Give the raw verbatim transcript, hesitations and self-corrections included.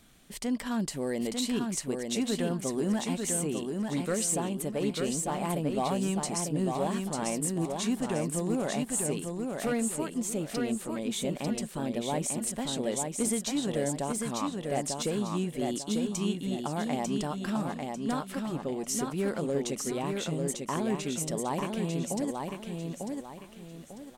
Lift and contour in the cheeks with Juvederm Voluma X C. Reverse signs of aging by adding volume to smooth laugh lines with Juvederm Volure X C. For important safety information and to find a licensed specialist, visit Juvederm dot com. That's J U V E D E R M dot com. Not for people with severe allergic reactions, allergies to lidocaine or the